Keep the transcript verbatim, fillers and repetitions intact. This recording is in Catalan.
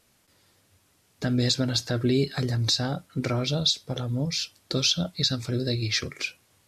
També es van establir a Llançà, Roses, Palamós, Tossa i Sant Feliu de Guíxols.